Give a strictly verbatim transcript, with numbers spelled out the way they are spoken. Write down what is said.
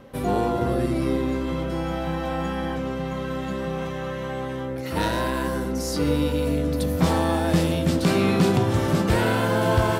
for you. I can't seem to find you now.